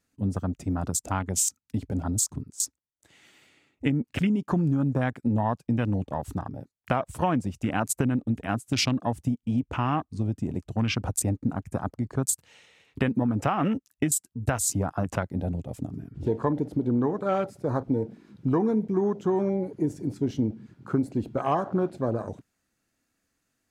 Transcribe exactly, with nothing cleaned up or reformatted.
unserem Thema des Tages. Ich bin Hannes Kunz. Im Klinikum Nürnberg Nord in der Notaufnahme. Da freuen sich die Ärztinnen und Ärzte schon auf die E P A, so wird die elektronische Patientenakte abgekürzt. Denn momentan ist das hier Alltag in der Notaufnahme. Der kommt jetzt mit dem Notarzt, der hat eine Lungenblutung, ist inzwischen künstlich beatmet, weil er auch